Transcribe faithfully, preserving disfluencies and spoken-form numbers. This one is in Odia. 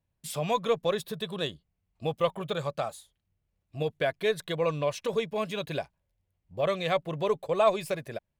ସମଗ୍ର ପରିସ୍ଥିତିକୁ ନେଇ ମୁଁ ପ୍ରକୃତରେ ହତାଶ। ମୋ ପ୍ୟାକେଜ୍ କେବଳ ନଷ୍ଟ ହୋଇ ପହଞ୍ଚିନଥିଲା, ବରଂ ଏହା ପୂର୍ବରୁ ଖୋଲା ହୋଇସାରିଥିଲା!